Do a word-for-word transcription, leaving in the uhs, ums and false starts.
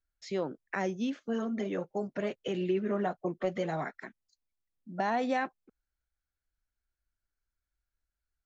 Allí fue donde yo compré el libro La culpa es de la vaca. Vaya